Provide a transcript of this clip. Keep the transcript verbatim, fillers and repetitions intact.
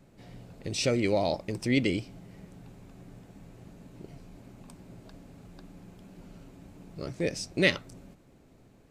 and show you all in three D. Like this. Now,